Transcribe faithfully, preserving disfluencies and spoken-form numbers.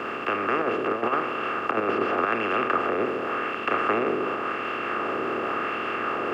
També es troba al succedani del cafè, cafè